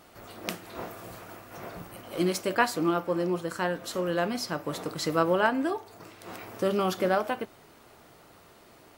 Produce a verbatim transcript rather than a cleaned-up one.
En este caso no la podemos dejar sobre la mesa puesto que se va volando, entonces no nos queda otra que